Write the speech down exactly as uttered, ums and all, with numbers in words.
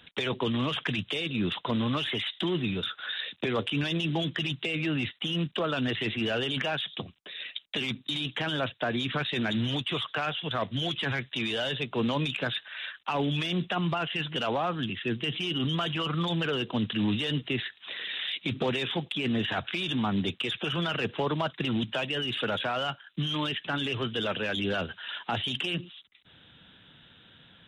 pero con unos criterios, con unos estudios. Pero aquí no hay ningún criterio distinto a la necesidad del gasto. Triplican las tarifas en muchos casos a muchas actividades económicas, aumentan bases gravables, es decir, un mayor número de contribuyentes, y por eso quienes afirman de que esto es una reforma tributaria disfrazada no están lejos de la realidad. Así que